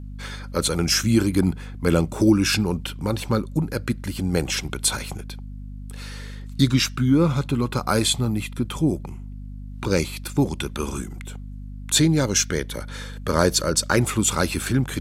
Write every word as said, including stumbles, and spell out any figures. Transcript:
als einen schwierigen, melancholischen und manchmal unerbittlichen Menschen bezeichnet. Ihr Gespür hatte Lotte Eisner nicht getrogen. Brecht wurde berühmt. Zehn Jahre später, bereits als einflussreiche Filmkritikerin,